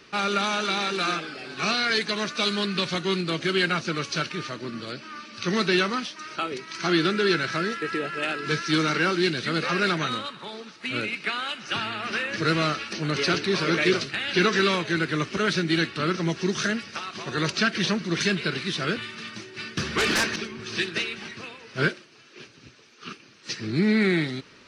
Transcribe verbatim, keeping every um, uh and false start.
La, la, la, la. Ay, cómo está el mundo, Facundo. Qué bien hacen los charquis, Facundo, ¿eh? ¿Cómo te llamas? Javi. Javi, ¿dónde vienes, Javi? De Ciudad Real. De Ciudad Real vienes. A ver, abre la mano. A ver. Prueba unos charquis. A ver, quiero, quiero que, lo, que, que los pruebes en directo. A ver cómo crujen. Porque los charquis son crujientes, riquísimos. A ver. A ver. Mmm.